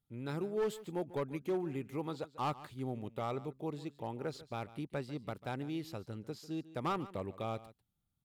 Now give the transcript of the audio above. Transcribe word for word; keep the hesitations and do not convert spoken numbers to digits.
نہرو اوس تِمو گۄڈٕنِکٮ۪و لیڈرو منٛزٕ اکھ یِمو مُطالبہٕ کوٚر زِ کانگریس پارٹی پَزِ برطانوی سلطنتس سۭتۍ تمام تعلقات